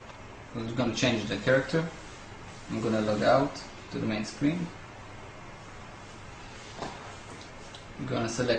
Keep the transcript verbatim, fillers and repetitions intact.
I'm going to change the character. I'm going to log out to the main screen. I'm going to select